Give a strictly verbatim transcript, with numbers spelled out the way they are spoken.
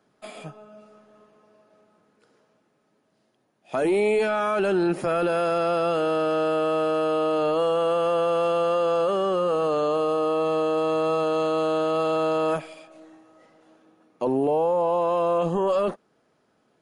حي على الفلاح. الله أكبر.